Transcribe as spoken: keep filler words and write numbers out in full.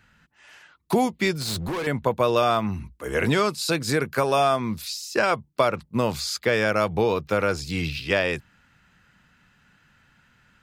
Купит с горем пополам, повернется к зеркалам, вся портновская работа разъезжает.